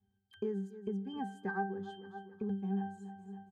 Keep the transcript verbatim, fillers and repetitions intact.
is, is being established within us.